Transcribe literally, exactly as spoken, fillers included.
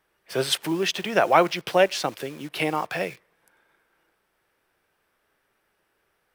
He says it's foolish to do that. Why would you pledge something you cannot pay?